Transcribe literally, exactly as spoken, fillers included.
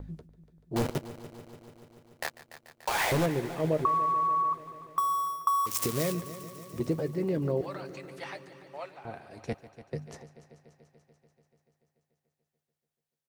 وحلم القمر اكتمال بتبقى الدنيا منوره كأن في حد مولع كتات.